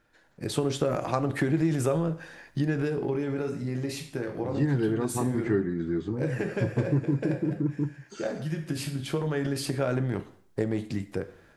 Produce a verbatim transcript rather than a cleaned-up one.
E, sonuçta hanım köylü değiliz ama yine de oraya biraz yerleşip de oranın Yine de kültürünü de biraz hanım seviyorum. köylüyüz diyorsun öyle mi? Ya gidip de şimdi Çorum'a yerleşecek halim yok emeklilikte.